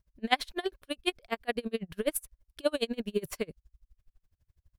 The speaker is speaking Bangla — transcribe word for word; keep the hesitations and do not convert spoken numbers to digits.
ন্যাশনাল ক্রিকেট একাডেমির ড্রেস কেউ এনে দিয়েছে।